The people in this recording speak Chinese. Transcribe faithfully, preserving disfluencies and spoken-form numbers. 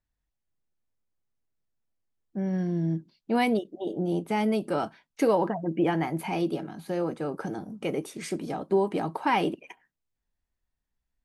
嗯，因为你你你在那个这个我感觉比较难猜一点嘛，所以我就可能给的提示比较多，比较快一点。